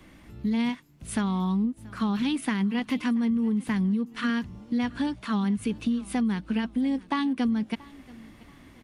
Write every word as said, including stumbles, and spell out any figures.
และสองขอให้ศาลรัฐธรรมนูญสั่งยุบพรรคและเพิกถอนสิทธิสมัครรับเลือกตั้งกรรมการ